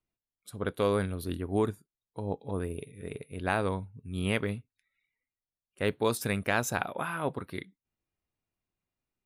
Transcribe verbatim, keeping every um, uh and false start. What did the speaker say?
sobre todo en los de yogur o, o de, de helado, nieve, que hay postre en casa, wow, porque